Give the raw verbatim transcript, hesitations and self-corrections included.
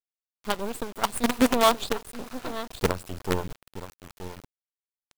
Chápem, som to asi nebudovala všetci. Ktorá z týchto, ktorá z týchto